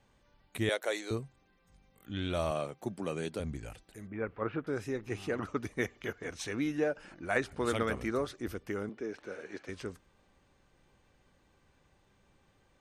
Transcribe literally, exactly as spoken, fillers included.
que ha caído la cúpula de ETA en Bidart. En Bidart, por eso te decía que aquí algo tiene que ver. Sevilla, la Expo del noventa y dos, y efectivamente este, este hecho